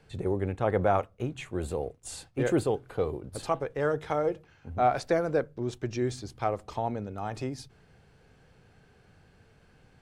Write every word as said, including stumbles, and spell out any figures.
Today we're going to talk about H results, H yeah. result codes. A type of error code, mm-hmm. uh, a standard that was produced as part of C O M in the nineties.